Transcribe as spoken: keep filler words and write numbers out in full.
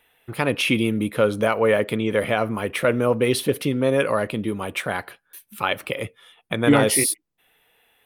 I'm kind of cheating because that way I can either have my treadmill base fifteen minute or I can do my track five K. And then I,